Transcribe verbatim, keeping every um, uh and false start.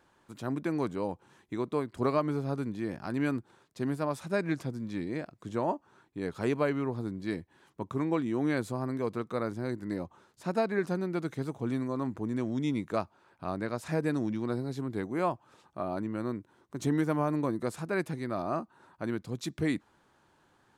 잘못된 거죠. 이것도 돌아가면서 사든지 아니면 재미삼아 사다리를 타든지 그죠? 예, 가위바위보로 하든지 뭐 그런 걸 이용해서 하는 게 어떨까라는 생각이 드네요. 사다리를 탔는데도 계속 걸리는 거는 본인의 운이니까 아, 내가 사야 되는 운이구나 생각하시면 되고요. 아, 아니면은 재미삼아 하는 거니까 사다리 타기나 아니면 더치페이